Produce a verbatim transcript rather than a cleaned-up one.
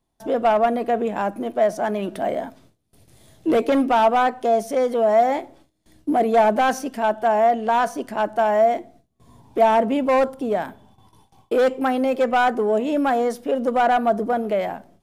बाबा ने कभी हाथ में पैसा नहीं उठाया, लेकिन बाबा कैसे जो है मर्यादा सिखाता है, ला सिखाता है, प्यार भी बहुत किया। एक महीने के बाद वही महेश फिर दोबारा मधुबन गया।